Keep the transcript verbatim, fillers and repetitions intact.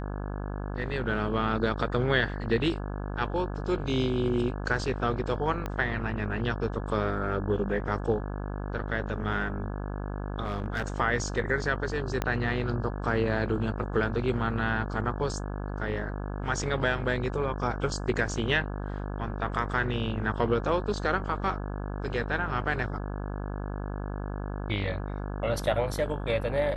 Ya, ini udah lama gak ketemu ya. Jadi aku tuh, tuh dikasih tahu gitu, aku kan pengen nanya-nanya waktu itu ke guru B K aku terkait dengan um, advice. Kira-kira siapa sih yang bisa tanyain untuk kayak dunia perkuliahan tuh gimana? Karena aku s- kayak masih ngebayang-bayang gitu loh kak. Terus dikasihnya kontak kakak nih. Nah kalau boleh tahu tuh sekarang kakak kegiatannya ngapain ya kak? Iya. Kalau sekarang sih aku kelihatannya